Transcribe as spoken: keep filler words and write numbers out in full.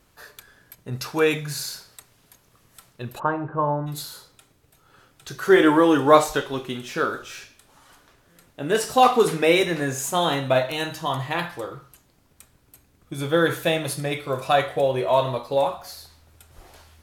and twigs and pine cones to create a really rustic looking church. And this clock was made and is signed by Anton Hackler, who's a very famous maker of high quality Automa clocks.